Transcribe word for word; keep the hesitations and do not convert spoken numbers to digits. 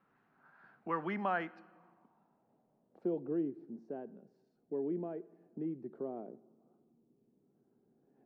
where we might feel grief and sadness, where we might need to cry.